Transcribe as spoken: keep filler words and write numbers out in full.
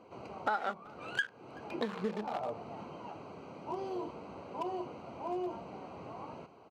Uh-oh. Oh.